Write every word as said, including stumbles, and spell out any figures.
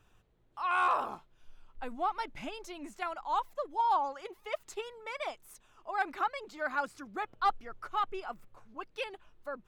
Ah! I want my paintings down off the wall in fifteen minutes, or I'm coming to your house to rip up your copy of Quicken for